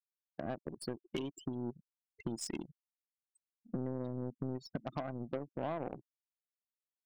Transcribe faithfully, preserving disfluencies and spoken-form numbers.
Apple's of AT P C, meaning you can use it on both models.